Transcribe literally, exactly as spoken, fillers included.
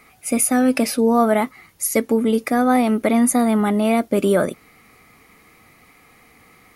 Se sabe que su obra se publicaba en prensa de manera periódica.